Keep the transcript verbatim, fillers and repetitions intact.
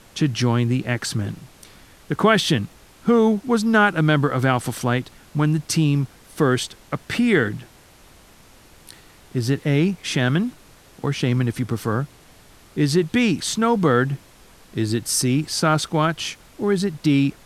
to join the X-Men. The question: who was not a member of Alpha Flight when the team first appeared? Is it A, Shaman, or Shaman if you prefer? Is it B, Snowbird? Is it C, Sasquatch? Or is it D,